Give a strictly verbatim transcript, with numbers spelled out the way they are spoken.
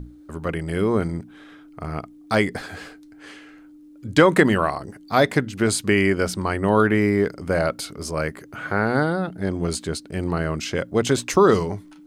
everybody knew. And uh, I don't get me wrong. I could just be this minority that was like, huh? And was just in my own shit, which is true.